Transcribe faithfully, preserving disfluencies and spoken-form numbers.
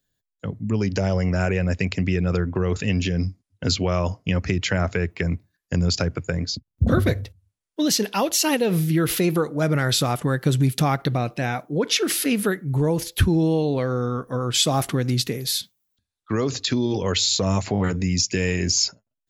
you know, really dialing that in, I think, can be another growth engine as well, you know, paid traffic and, and those type of things. Perfect. Well, listen, outside of your favorite webinar software, because we've talked about that, what's your favorite growth tool or, or software these days? Growth tool or software these days.